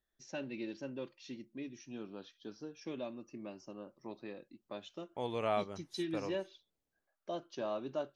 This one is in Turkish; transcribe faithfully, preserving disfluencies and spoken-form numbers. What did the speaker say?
Sen de gelirsen dört kişi gitmeyi düşünüyoruz açıkçası. Şöyle anlatayım ben sana rotaya ilk başta. Olur İlk abi. Süper gideceğimiz olur. yer Datça abi. Datça